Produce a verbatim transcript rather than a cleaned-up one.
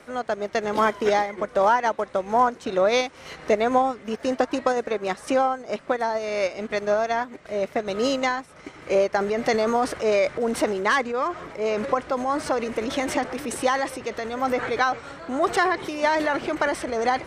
También tenemos actividades en Puerto Vara, Puerto Montt, Chiloé, tenemos distintos tipos de premiación, escuelas de emprendedoras eh, femeninas, eh, también tenemos eh, un seminario eh, en Puerto Montt sobre inteligencia artificial, así que tenemos desplegado muchas actividades en la región para celebrar